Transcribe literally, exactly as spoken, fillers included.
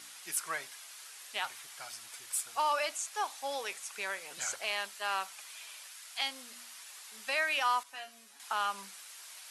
it's great. Yeah. But if it doesn't, it's... Uh, oh, it's the whole experience. Yeah. And, uh, and very often... Um,